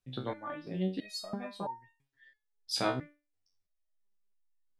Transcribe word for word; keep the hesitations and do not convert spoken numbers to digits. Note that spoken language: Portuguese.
e tudo mais, e a gente só resolve, sabe?